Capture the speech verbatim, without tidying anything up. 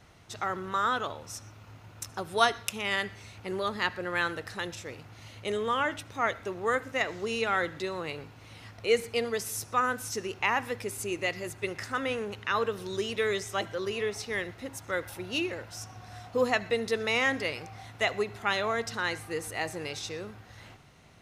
are models of what can and will happen around the country. In large part, the work that we are doing is in response to the advocacy that has been coming out of leaders like the leaders here in Pittsburgh for years, who have been demanding that we prioritize this as an issue.